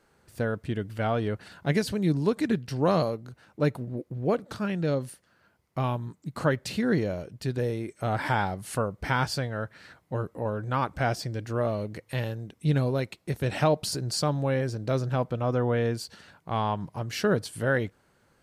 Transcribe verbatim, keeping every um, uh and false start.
therapeutic value. I guess when you look at a drug, like w- what kind of um, criteria do they uh, have for passing or, or, or not passing the drug? And, you know, like if it helps in some ways and doesn't help in other ways, um, I'm sure it's very